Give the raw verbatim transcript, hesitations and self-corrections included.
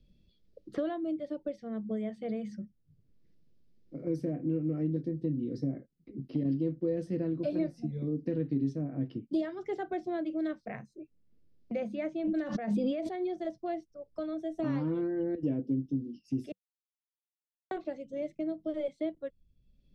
Solamente esa persona podía hacer eso. O sea, no, no, ahí no te entendí. O sea, que que alguien puede hacer algo Ejemplo, parecido, ¿te refieres a, a qué? digamos que esa persona diga una frase, decía siempre una frase, y diez años después tú conoces a alguien Ah, ya te entendí. Sí, que sí. dice una frase y tú dices que no puede ser,